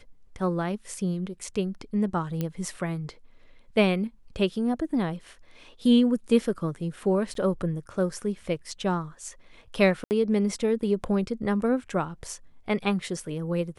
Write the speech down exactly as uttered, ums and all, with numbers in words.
till life seemed extinct in the body of his friend. Then, taking up a knife, he with difficulty forced open the closely fixed jaws, carefully administered the appointed number of drops, and anxiously awaited